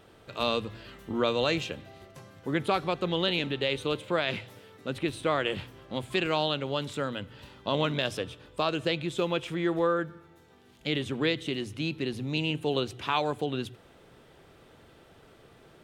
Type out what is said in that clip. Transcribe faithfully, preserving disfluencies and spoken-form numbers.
of Revelation. We're going to talk about the millennium today, so let's pray. Let's get started. I'm going to fit it all into one sermon, on one message. Father, thank you so much for your word. It is rich, it is deep, it is meaningful, it is powerful, it is